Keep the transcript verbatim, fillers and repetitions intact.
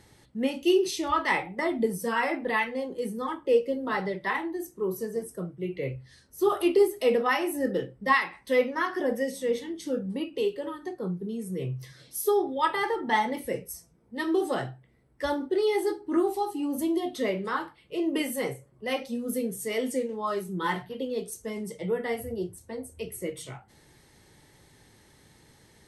making sure that the desired brand name is not taken by the time this process is completed. So it is advisable that trademark registration should be taken on the company's name. So what are the benefits? Number one, company has a proof of using the trademark in business, like using sales invoice, marketing expense, advertising expense, et cetera.